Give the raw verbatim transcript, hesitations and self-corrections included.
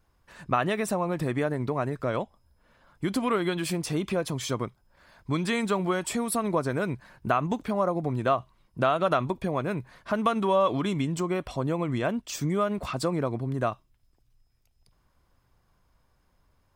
만약의 상황을 대비한 행동 아닐까요? 유튜브로 의견 주신 제이피알 청취자분, 문재인 정부의 최우선 과제는 남북평화라고 봅니다. 나아가 남북평화는 한반도와 우리 민족의 번영을 위한 중요한 과정이라고 봅니다.